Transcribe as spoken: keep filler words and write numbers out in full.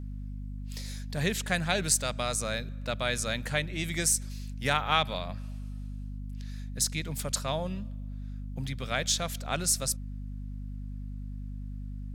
Da hilft kein halbes dabei sein, kein ewiges Ja, aber. Es geht um Vertrauen, um die Bereitschaft, alles, was